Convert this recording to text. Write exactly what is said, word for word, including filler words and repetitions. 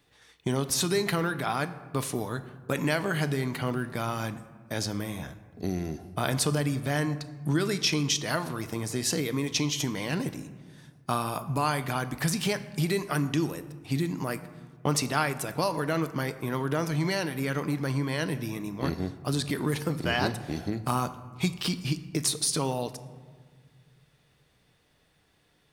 You know, so they encountered God before, but never had they encountered God as a man. Mm. Uh, and so that event really changed everything, as they say. I mean, it changed humanity uh, by God, because he can't, he didn't undo it. He didn't, like, once he died, it's like, well, we're done with my, you know, we're done with humanity. I don't need my humanity anymore. Mm-hmm. I'll just get rid of that. Mm-hmm. Uh, he, he, he, it's still all